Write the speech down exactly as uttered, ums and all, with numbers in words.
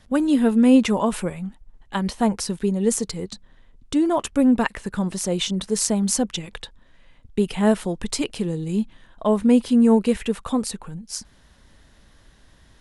When you have made your offering, and thanks have been elicited, do not bring back the conversation to the same subject. Be careful particularly of making your gift of consequence.